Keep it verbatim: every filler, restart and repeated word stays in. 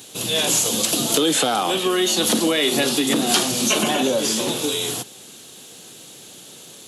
Yes. Philly foul. Liberation of Kuwait has begun. Yes.